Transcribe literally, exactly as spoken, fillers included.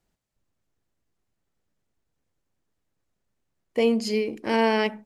Entendi. Ah,